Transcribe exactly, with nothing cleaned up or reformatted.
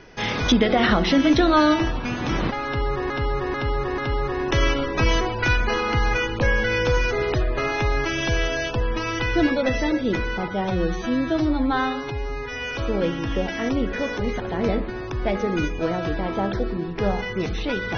记得带好身份证哦。这么多的商品，大家有心动了吗？作为一个安利科普小达人，在这里我要给大家科普一个免税小